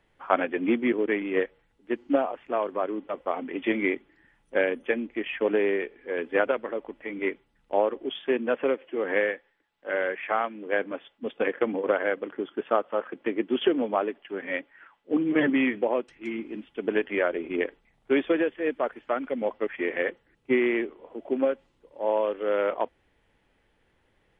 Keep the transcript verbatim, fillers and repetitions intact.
खाना जंगी भी हो रही है। जितना असला और बारूद आप वहाँ भेजेंगे, जंग के शोले ज्यादा भड़क उठेंगे और उससे न सिर्फ जो है शाम गैर मुस्तहकम हो रहा है, बल्कि उसके साथ साथ खित्ते के दूसरे ममालिक जो हैं उनमें भी बहुत ही इंस्टेबिलिटी आ रही है। तो इस वजह से पाकिस्तान का मौक़िफ़ ये है कि हुकूमत और